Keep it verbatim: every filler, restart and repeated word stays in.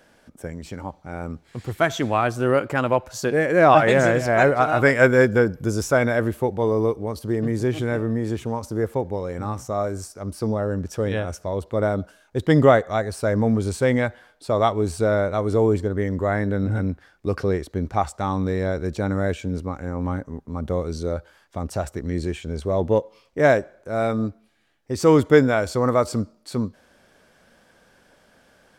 things, you know. Um, and profession-wise, they're kind of opposite. They, they are, yeah. yeah. I, I think uh, they, they, there's a saying that every footballer wants to be a musician, every musician wants to be a footballer, you know. So I'm somewhere in between, yeah. I suppose. But um, it's been great. Like I say, Mum was a singer, so that was uh, that was always going to be ingrained, and, mm-hmm. and luckily it's been passed down the uh, the generations. My, you know, my my daughter's a fantastic musician as well. But yeah, um, it's always been there. So when I've had some some